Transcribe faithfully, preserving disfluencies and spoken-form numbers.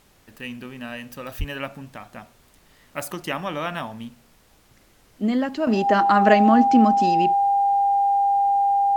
Dovete indovinare entro la fine della puntata. Ascoltiamo allora Naomi. Nella tua vita avrai molti motivi